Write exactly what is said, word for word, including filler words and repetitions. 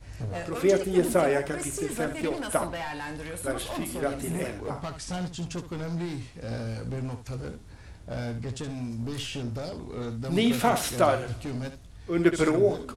Mm. Profeten Jesaja kapitel femtioåtta, vers fyra till elva. Pakistan için çok önemli bir noktadır. Geçen beş yılda Ni fastar under bråk